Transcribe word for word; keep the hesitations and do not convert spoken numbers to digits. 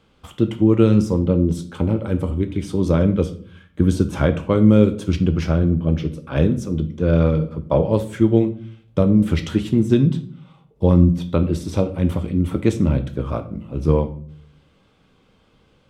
wurde, sondern es kann halt einfach wirklich so sein, dass gewisse Zeiträume zwischen der Bescheinigung Brandschutz eins und der Bauausführung dann verstrichen sind und dann ist es halt einfach in Vergessenheit geraten. Also